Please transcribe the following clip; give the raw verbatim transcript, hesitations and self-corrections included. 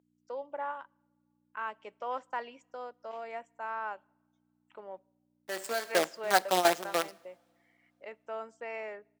acostumbra a que todo está listo, todo ya está como resuelto, resuelto no, como exactamente. Entonces,